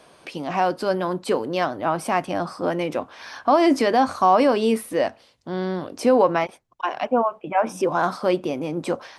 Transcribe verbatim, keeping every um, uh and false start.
品，还有做那种酒酿，然后夏天喝那种，然后我就觉得好有意思。嗯，其实我蛮喜欢，而且我比较喜欢喝一点点酒。